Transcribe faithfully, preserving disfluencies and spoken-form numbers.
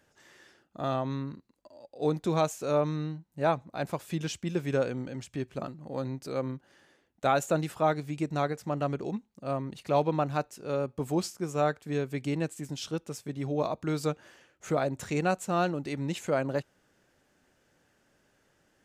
Ähm, und du hast ähm, ja einfach viele Spiele wieder im, im Spielplan. Und ähm, da ist dann die Frage, wie geht Nagelsmann damit um? Ähm, ich glaube, man hat äh, bewusst gesagt, wir, wir gehen jetzt diesen Schritt, dass wir die hohe Ablöse für einen Trainer zahlen und eben nicht für einen Recht.